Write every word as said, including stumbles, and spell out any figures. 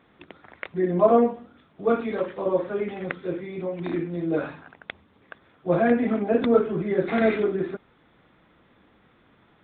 بالمرض، وكلا الطرفين مستفيد بإذن الله. وهذه الندوة هي سند